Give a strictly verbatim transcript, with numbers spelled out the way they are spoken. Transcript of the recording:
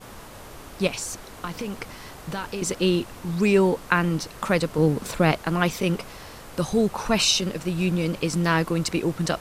Yes, I think that is a real and credible threat, and I think the whole question of the union is now going to be opened up